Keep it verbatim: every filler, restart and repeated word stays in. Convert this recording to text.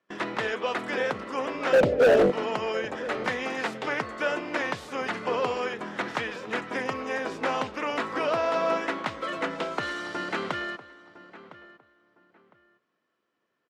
Небо в клетку над тобой, ты испытанный судьбой, в жизни ты не знал другой.